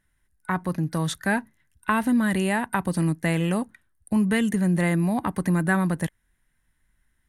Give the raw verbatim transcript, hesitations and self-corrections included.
Από την Τόσκα, Άβε Μαρία από τον Οτέλο, Un bel ti vendremo από τη Μαντάμα Μπατερ.